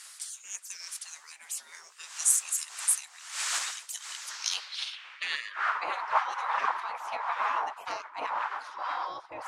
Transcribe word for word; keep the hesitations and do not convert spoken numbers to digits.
have to move to the writer's room of the season because they really, really killed it for me. And we have a couple other hot points here. We have a call who's